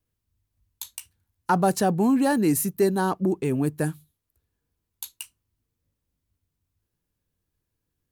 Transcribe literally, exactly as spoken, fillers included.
Abacha bụ nri a na-esite n'akpụ enweta.